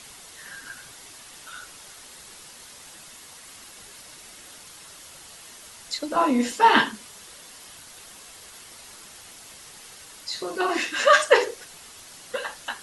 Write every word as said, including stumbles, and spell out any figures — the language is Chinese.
秋刀鱼饭，秋刀鱼饭。